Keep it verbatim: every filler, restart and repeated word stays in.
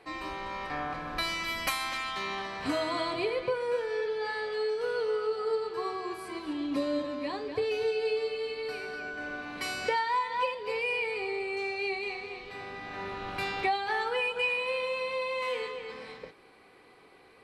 Hari berlalu, musim berganti, dan kini kau ingin